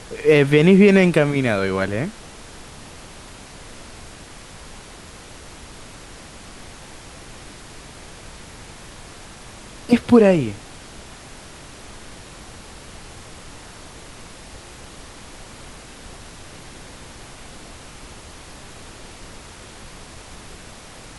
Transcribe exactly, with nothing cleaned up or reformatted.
Eh, venís bien encaminado igual, ¿eh? Es por ahí.